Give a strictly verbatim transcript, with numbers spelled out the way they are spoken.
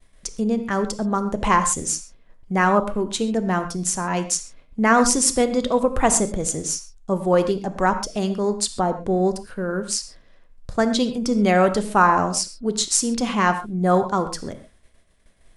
in and out among the passes, now approaching the mountain sides, now suspended over precipices, avoiding abrupt angles by bold curves, plunging into narrow defiles which seem to have no outlet.